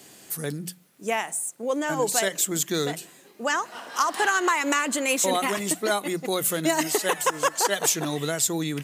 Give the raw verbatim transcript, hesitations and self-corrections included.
Friend? Yes. Well, no, and the but... sex was good? But, well, I'll put on my imagination. All right, hat. When you split up with your boyfriend and the sex was exceptional, but that's all you would